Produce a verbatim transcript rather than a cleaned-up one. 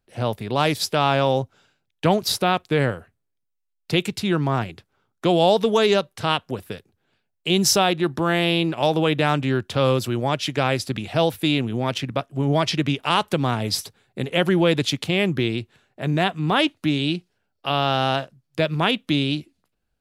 healthy lifestyle. Don't stop there. Take it to your mind. Go all the way up top with it. Inside your brain, all the way down to your toes. We want you guys to be healthy, and we want you to we want you to be optimized in every way that you can be. And that might be uh, that might be